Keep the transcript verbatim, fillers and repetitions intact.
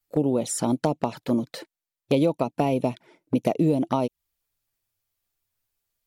kuluessa on tapahtunut, ja joka päivä, mitä yön aikana